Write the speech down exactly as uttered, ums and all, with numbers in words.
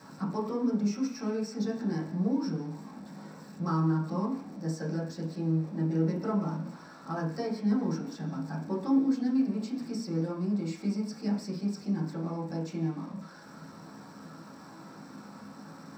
A potom, když už člověk si řekne, můžu, mám na to, deset let předtím nebyl by problém, ale teď nemůžu třeba, tak potom už nemít výčitky svědomí, když fyzicky a psychicky na trvalou péči nemám.